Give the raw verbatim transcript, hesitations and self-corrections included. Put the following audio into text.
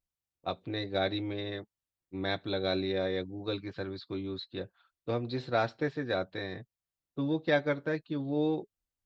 अपने गाड़ी में मैप लगा लिया या गूगल की सर्विस को यूज़ किया, तो हम जिस रास्ते से जाते हैं तो वो क्या करता है कि वो